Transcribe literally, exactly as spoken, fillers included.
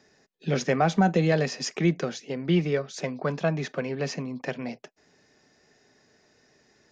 Los demás materiales escritos y en vídeo se encuentran disponibles en Internet.